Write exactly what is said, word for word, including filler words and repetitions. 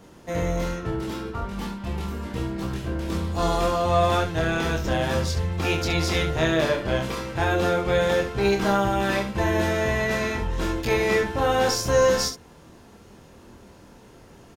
On earth as it is in heaven, hallowed be thy name. Give us this